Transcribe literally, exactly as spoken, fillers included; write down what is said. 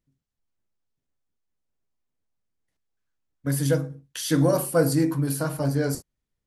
Mas você já chegou a fazer, começar a fazer as